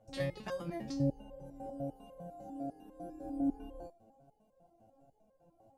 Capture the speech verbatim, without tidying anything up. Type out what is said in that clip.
Start development.